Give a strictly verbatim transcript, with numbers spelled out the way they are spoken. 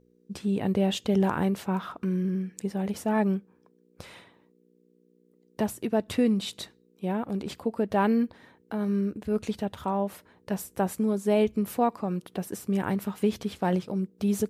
die an der Stelle einfach, mh, wie soll ich sagen, das übertüncht, ja, und ich gucke dann ähm, wirklich darauf, dass das nur selten vorkommt. Das ist mir einfach wichtig, weil ich um diese